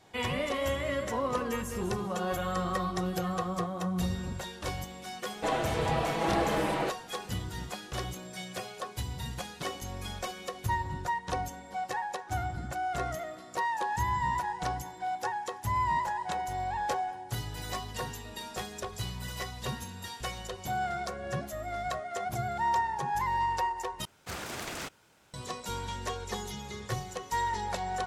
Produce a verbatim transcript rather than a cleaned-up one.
बोल सुवा राम राम।